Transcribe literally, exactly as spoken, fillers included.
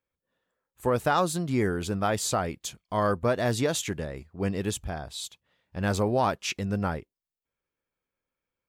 For a thousand years in thy sight are but as yesterday when it is past, and as a watch in the night.